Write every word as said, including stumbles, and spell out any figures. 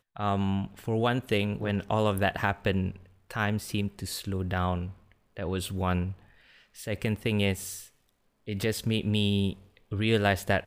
Um, for one thing, when all of that happened, time seemed to slow down. That was one. Second thing is, it just made me realize that